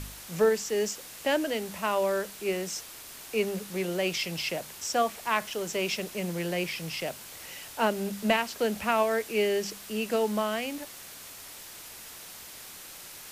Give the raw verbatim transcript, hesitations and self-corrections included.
versus feminine power is in relationship, self-actualization in relationship. Um, masculine power is ego mind.